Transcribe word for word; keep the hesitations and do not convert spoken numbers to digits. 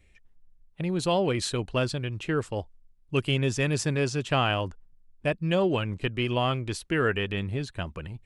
and he was always so pleasant and cheerful, looking as innocent as a child, that no one could be long dispirited in his company.